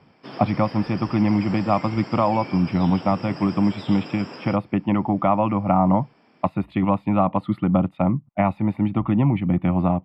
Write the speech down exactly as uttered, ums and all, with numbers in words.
A říkal jsem si, že to klidně může být zápas Viktora Olatun, že jo? Možná to je kvůli tomu, že jsem ještě včera zpětně dokoukával do Hráno a sestřih vlastně zápasu s Libercem. A já si myslím, že to klidně může být jeho zápas.